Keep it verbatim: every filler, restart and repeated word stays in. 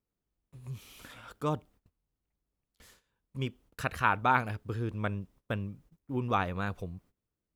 ก็มีขาดขาดบ้างนะครับคือมันมันวุ่นวายมากผม